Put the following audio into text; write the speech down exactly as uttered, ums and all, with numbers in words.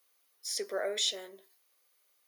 super ocean.